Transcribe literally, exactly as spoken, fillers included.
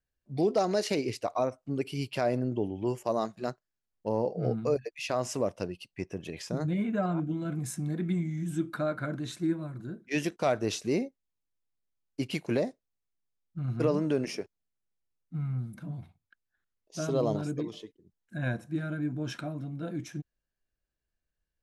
Burada ama şey işte aklındaki hikayenin doluluğu falan filan. O, o Hmm. öyle bir şansı var tabii ki Peter Jackson'ın. Neydi abi bunların isimleri? Bir Yüzük Kağ kardeşliği vardı. Yüzük Kardeşliği, İki Kule, Hı hı. Kralın Dönüşü. Hmm, tamam. Ben bunları Sıralaması da bu bir şekilde. evet bir ara bir boş kaldığımda üçünü